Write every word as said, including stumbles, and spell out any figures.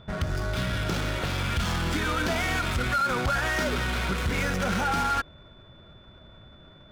You live to run away, but fears the heart.